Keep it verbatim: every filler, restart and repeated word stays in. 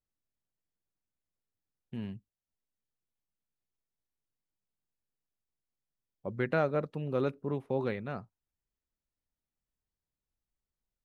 हम्म। अब बेटा अगर तुम गलत प्रूफ हो गई ना,